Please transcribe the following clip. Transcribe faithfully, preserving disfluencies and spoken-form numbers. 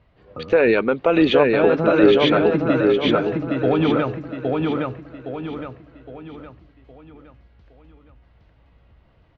Putain, il n'y a même pas les gens. Il n'y a même pas les gens. On y revient. On y revient. On y revient. On y revient. On y revient.